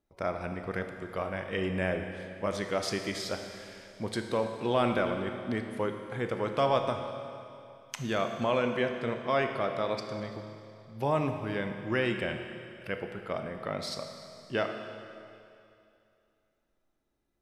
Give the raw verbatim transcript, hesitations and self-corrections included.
Täällähän niin republikaaneja ei näy, varsinkaan Cityssä. Mutta sitten tuolla Landella niin, niin voi, heitä voi tavata. Ja mä olen viettänyt aikaa tällaisten niin kuin vanhojen Reagan-republikaanien kanssa. Ja